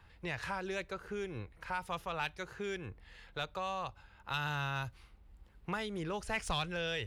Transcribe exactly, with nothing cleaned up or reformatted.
เนี่ยค่าเลือดก็ขึ้นค่าฟอสฟอรัสก็ขึ้นแล้วก็อ่าไม่มีโรคแทรกซ้อนเลย